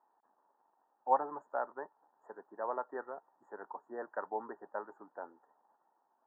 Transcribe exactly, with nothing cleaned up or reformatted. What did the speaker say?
Horas más tarde, se retiraba la tierra y se recogía el carbón vegetal resultante.